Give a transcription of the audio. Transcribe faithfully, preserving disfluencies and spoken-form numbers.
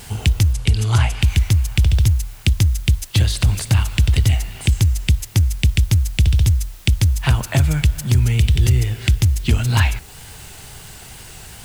in life. Just don't stop the dance. However you may live your life,